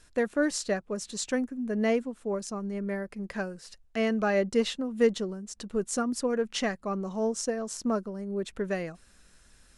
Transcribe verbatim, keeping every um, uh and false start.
Their first step was to strengthen the naval force on the American coast, and by additional vigilance to put some sort of check on the wholesale smuggling which prevailed.